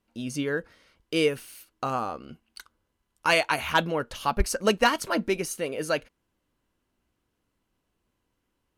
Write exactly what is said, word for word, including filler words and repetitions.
easier if um I I had more topics. Like, that's my biggest thing, is like